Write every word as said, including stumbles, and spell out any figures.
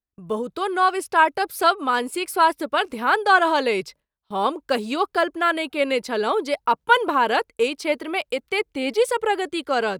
बहुतो नव स्टार्टअप सभ मानसिक स्वास्थ्य पर ध्यान दऽ रहल अछि! हम कहियो कल्पना नहि कयने छलहुँ जे अपन भारत एहि क्षेत्रमे एतेक तेजीसँ प्रगति करत।